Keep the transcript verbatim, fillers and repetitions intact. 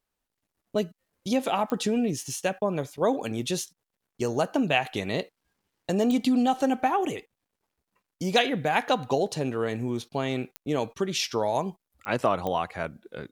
like, you have opportunities to step on their throat and you just, you let them back in it and then you do nothing about it. You got your backup goaltender in who was playing, you know, pretty strong. I thought Halak had a,